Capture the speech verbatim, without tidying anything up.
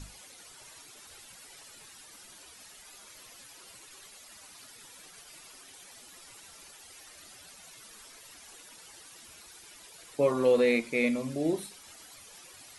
Por lo de que en un bus